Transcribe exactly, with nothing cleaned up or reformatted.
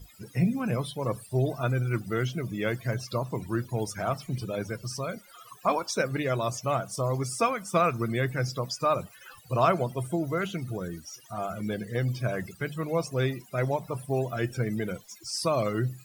Does anyone else want a full unedited version of the OK Stop of RuPaul's House from today's episode? I watched that video last night, so I was so excited when the OK Stop started. But I want the full version, please. Uh, and then M tagged Benjamin Wesley, they want the full eighteen minutes. So,